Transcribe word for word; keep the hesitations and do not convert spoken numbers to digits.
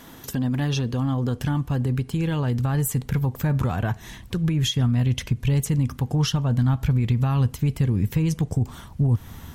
mreže Donalda Trumpa debitirala je dvadeset prvog februara, dok bivši američki predsjednik pokušava da napravi rivale Twitteru i Facebooku u